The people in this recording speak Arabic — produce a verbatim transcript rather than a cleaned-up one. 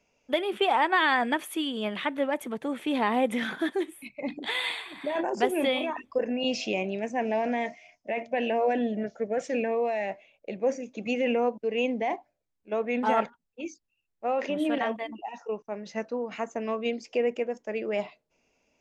داني في انا عن نفسي يعني لحد دلوقتي بتوه فيها عادي خالص. لا انا اقصد بس من بره على الكورنيش، يعني مثلا لو انا راكبه اللي هو الميكروباص، اللي هو الباص الكبير اللي هو بدورين ده، اللي هو بيمشي على اه الكورنيش، فهو واخدني من مشوار اوله عندنا. لاخره، فمش هتوه، حاسه ان هو بيمشي كده كده في طريق واحد.